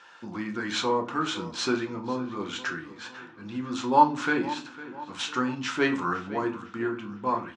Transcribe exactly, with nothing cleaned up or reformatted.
They saw a person sitting among those trees, and he was long-faced, of strange favor and white of beard and body.